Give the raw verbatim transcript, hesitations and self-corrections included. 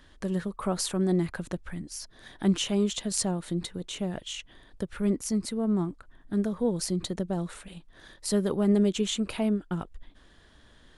the little cross from the neck of the prince, and changed herself into a church, the prince into a monk, and the horse into the belfry, so that when the magician came up,